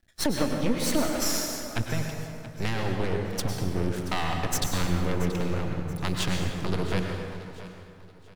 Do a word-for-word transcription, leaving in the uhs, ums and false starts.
So you're useless. I think now we're talking, Ruth. Uh, it's time where we can um, unchain a little bit.